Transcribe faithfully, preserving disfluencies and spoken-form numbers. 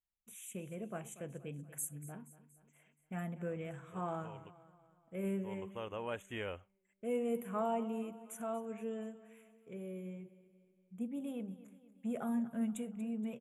şeyleri başladı benim kısımda. Yani böyle ha, Zorluk, evet, zorluklar da başlıyor. evet hali, tavrı, e, ne bileyim bir an önce büyüme